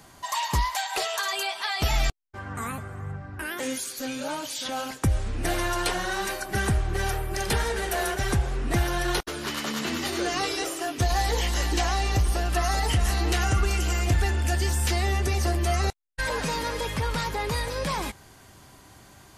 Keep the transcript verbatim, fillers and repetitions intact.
It's the love shot. Na, na, na, na, na, na, na, na. 나의 사발, 나의 사발. 날 위해 예쁜 거짓을 빚어내. 이제는 달콤하다는데.